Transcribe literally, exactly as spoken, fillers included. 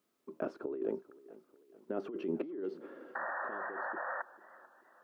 escalating. Now switching gears, conflicts